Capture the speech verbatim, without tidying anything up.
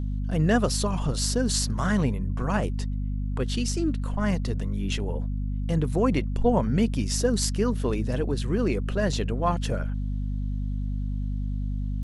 I never saw her so smiling and bright, but she seemed quieter than usual, and avoided poor Mickey so skillfully that it was really a pleasure to watch her.